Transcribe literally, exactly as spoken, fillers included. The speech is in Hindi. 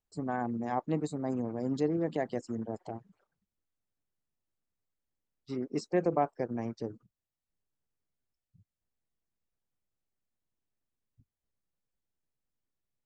सुना है हमने, आपने भी सुना ही होगा इंजरी का क्या क्या सीन रहता है। जी, इस पे तो बात करना ही चाहिए।